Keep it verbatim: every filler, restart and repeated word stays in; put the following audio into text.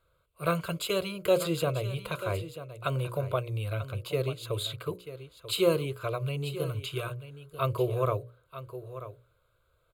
रांखान्थियारि गाज्रि जानायनि थाखाय आंनि कम्पानिनि रांखान्थियारि सावस्रिखौ थियारि खालामनायनि गोनांथिया आंखौ हराव आंखौ हराव